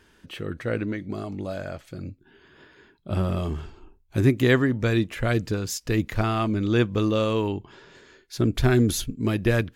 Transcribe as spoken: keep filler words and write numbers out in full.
or tried to make Mom laugh. And uh, I think everybody tried to stay calm and live below. Sometimes my dad